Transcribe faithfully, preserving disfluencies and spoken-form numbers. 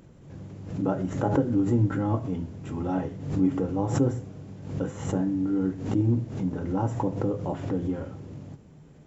but it started losing ground in July, with the losses accelerating in the last quarter of the year.